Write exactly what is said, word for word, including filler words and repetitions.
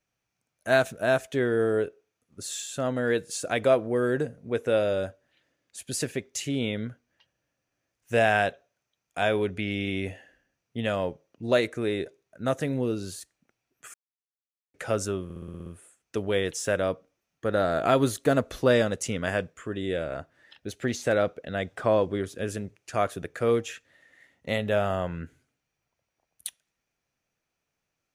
af- after the summer, it's I got word with a specific team that I would be, you know, likely nothing was because of the way it's set up, but uh, I was gonna play on a team. I had pretty, uh, it was pretty set up, and I called. We were I was in talks with the coach, and um,